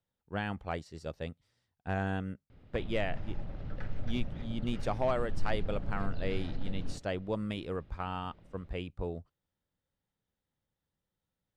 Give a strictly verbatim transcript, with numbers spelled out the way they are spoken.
round places, I think. Um, but yeah, you you need to hire a table. Apparently, you need to stay one meter apart from people.